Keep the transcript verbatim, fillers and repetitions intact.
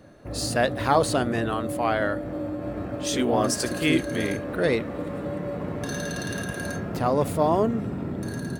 Set house I'm in on fire. She wants to keep me. Great. Telephone?